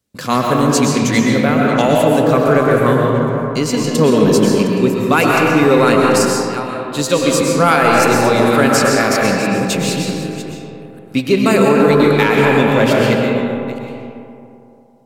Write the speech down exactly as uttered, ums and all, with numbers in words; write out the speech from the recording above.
Confidence you've been dreaming about, all from the comfort of your home? Isn't a total mystery, with bite clear aligners. Just don't be surprised if all your friends start asking, what's your secret? Begin by ordering your at-home impression kit.